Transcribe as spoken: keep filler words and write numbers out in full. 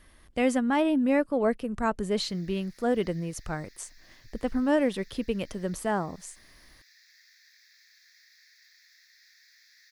There's a mighty miracle-working proposition being floated in these parts, but the promoters are keeping it to themselves.